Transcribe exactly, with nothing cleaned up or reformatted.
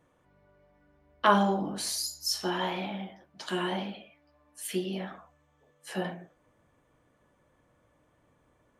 Aus. Zwei, drei, vier, fünf.